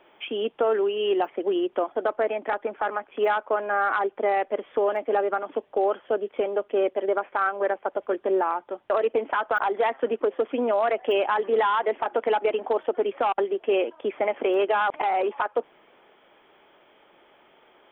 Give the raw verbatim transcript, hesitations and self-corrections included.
uscito, lui l'ha seguito. Dopo è rientrato in farmacia con altre persone che l'avevano soccorso dicendo che perdeva sangue, era stato accoltellato. Ho ripensato al gesto di questo signore che, al di là del fatto che l'abbia rincorso per i soldi, che chi se ne frega, è il fatto